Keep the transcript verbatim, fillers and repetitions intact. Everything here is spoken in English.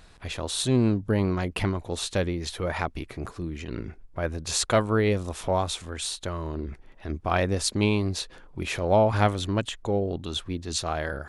I shall soon bring my chemical studies to a happy conclusion by the discovery of the philosopher's stone, and by this means we shall all have as much gold as we desire.